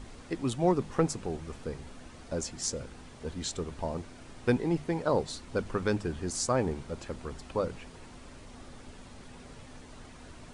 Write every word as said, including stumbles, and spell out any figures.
It was more the principle of the thing, as he said, that he stood upon, than anything else that prevented his signing a temperance pledge.